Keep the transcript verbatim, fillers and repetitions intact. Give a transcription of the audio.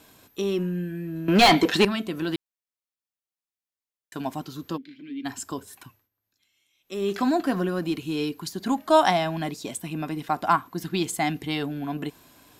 E niente, praticamente ve lo dico, insomma ho fatto tutto di nascosto. E comunque volevo dire che questo trucco è una richiesta che mi avete fatto. Ah, questo qui è sempre un ombretto